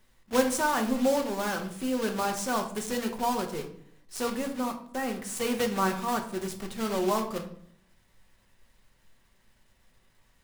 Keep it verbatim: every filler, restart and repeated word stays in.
Whence I, who mortal am, feel in myself this inequality, so give not thanks save in my heart for this paternal welcome.